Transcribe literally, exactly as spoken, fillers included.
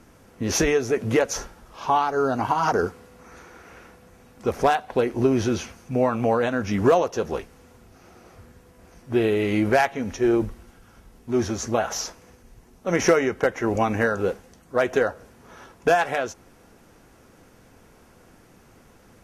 You see, as it gets hotter and hotter, the flat plate loses more and more energy relatively. The vacuum tube loses less. Let me show you a picture of one here, that right there. That has